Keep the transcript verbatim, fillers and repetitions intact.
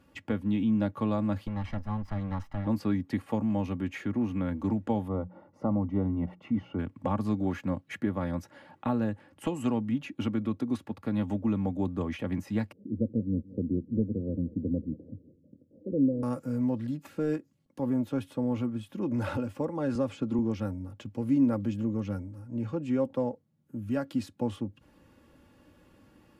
pewnie i na kolanach, i na siedząco, i na stojąco, i tych form może być różne, grupowe, samodzielnie, w ciszy, bardzo głośno śpiewając, ale co zrobić, żeby do tego spotkania w ogóle mogło dojść, a więc jak zapewnić sobie dobre warunki do modlitwy? Na modlitwy powiem coś, co może być trudne, ale forma jest zawsze drugorzędna, czy powinna być drugorzędna. Nie chodzi o to, w jaki sposób